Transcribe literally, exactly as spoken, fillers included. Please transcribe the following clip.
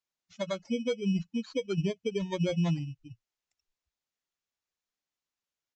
sta facendo del discorso progetto di ammodernamento.